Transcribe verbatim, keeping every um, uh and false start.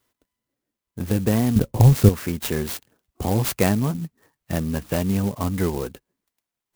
The band also features Paul Scanlon and Nathaniel Underwood.